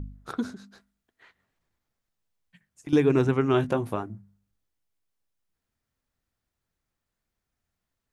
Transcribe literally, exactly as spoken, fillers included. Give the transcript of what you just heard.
Sí le conoce, pero no es tan fan.